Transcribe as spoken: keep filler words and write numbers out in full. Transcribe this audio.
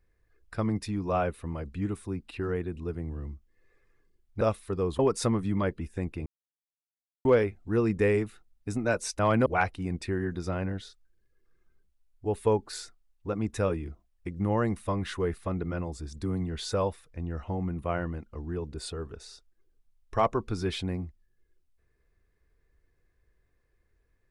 coming to you live from my beautifully curated living room. Enough for those. Oh, what some of you might be thinking. Anyway, really, Dave? Isn't that st- now I know wacky interior designers? Well, folks, let me tell you, ignoring feng shui fundamentals is doing yourself and your home environment a real disservice. Proper positioning,